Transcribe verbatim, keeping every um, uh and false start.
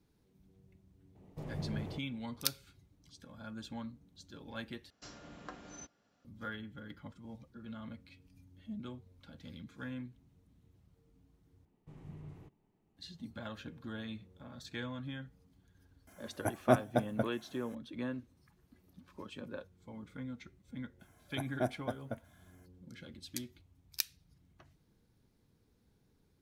X M eighteen Wharncliffe. Still have this one. Still like it. Very, very comfortable ergonomic handle. Titanium frame. This is the Battleship Gray uh, scale on here. S thirty-five V N blade steel once again. Of course, you have that forward finger finger finger choil. I wish I could speak.